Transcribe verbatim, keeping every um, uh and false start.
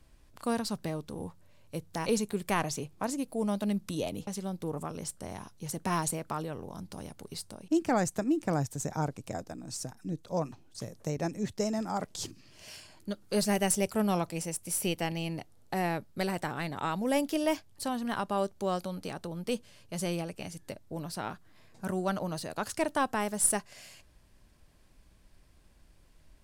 koira sopeutuu. Että ei se kyllä kärsi, varsinkin kun on toinen pieni ja silloin on turvallista ja, ja se pääsee paljon luontoon ja puistoihin. Minkälaista, minkälaista se arki käytännössä nyt on, se teidän yhteinen arki? No, jos lähdetään sille kronologisesti siitä, niin ö, me lähdetään aina aamulenkille. Se on semmoinen about puoli tuntia tunti ja sen jälkeen sitten Uno saa ruuan. Uno syö kaksi kertaa päivässä.